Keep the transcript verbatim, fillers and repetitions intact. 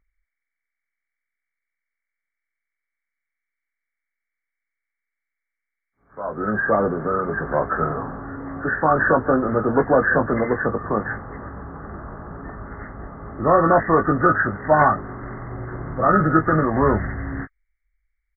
The inside of the van is a volcano. Just find something and make it look like something that looks like a print. You don't have enough for a conviction, fine. But I need to get them in the room.